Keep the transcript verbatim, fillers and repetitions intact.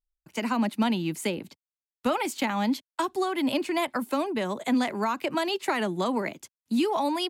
at how much money you've saved. Bonus challenge, upload an internet or phone bill and let Rocket Money try to lower it. You only